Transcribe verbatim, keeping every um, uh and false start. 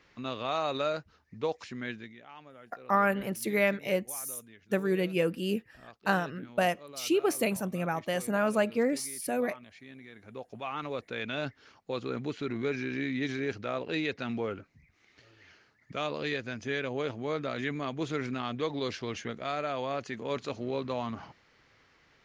On Instagram, it's The Rooted Yogi. Um, but she was saying something about this, and I was like, you're so right.